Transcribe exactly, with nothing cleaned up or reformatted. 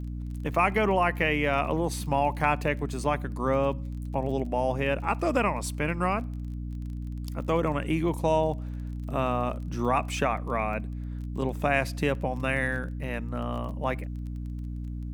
If I go to like a, uh, a little small Keitech, which is like a grub on a little ball head, I throw that on a spinning rod. I throw it on an Eagle Claw uh, drop shot rod. Little fast tip on there, and uh, like